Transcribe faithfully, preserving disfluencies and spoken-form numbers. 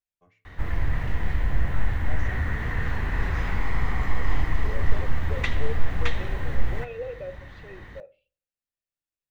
Bu aralar bende şey var.